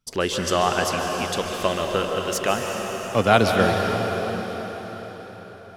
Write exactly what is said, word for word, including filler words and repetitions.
Constellations are as you, you tilt the phone up at, at the sky. Oh, that is very cool.